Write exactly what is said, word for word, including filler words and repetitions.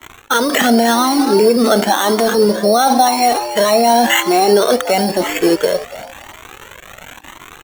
Am Cameron leben unter anderem Rohrweihe, Reiher, Schwäne und Gänsevögel.